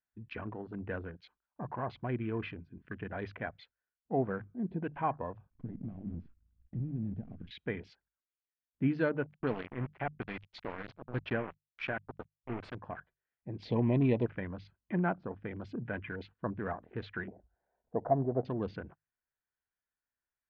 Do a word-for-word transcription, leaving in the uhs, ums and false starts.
jungles and deserts, across mighty oceans and frigid ice caps, over and to the top of great mountains, and even into outer space. These are the thrilling and captivating stories of Magellan, Shackleton, Lewis and Clark, and so many other famous and not so famous adventurers from throughout history. So come give us a listen.